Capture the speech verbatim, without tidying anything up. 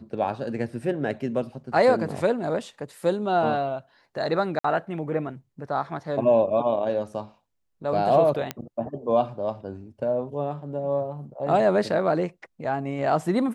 تبقى عشان دي كانت في فيلم اكيد برضه، حطت في ايوه فيلم كانت في اه. فيلم يا باشا، كانت في فيلم اه آه، تقريبا جعلتني مجرما بتاع احمد حلمي، اه اه ايوه صح. لو انت فاه شفته يعني. كنت بحب واحده واحده دي، طب واحده واحده اه ايوه يا باشا كده. عيب عليك، يعني اصل دي ما